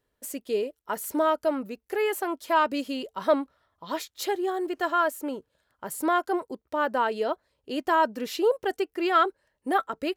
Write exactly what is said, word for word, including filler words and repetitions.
मासिके अस्माकं विक्रयसङ्ख्याभिः अहम् आश्चर्यान्वितः अस्मि। अस्माकं उत्पादाय एतादृशीं प्रतिक्रियां न अपेक्षे।